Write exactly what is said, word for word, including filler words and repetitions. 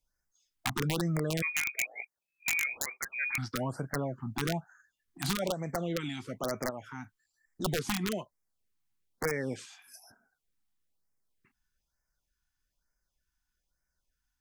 Aprender inglés, estamos cerca de la frontera, es una herramienta muy valiosa para trabajar. Y pues sí, no, pues